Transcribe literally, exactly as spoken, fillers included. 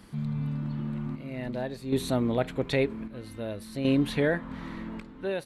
And I just used some electrical tape as the seams here. This